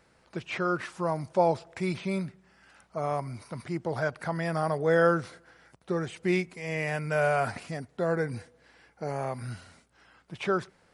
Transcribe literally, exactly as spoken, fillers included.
the church from false teaching. Um, some people had come in unawares, so to speak, and, uh, and started um, the church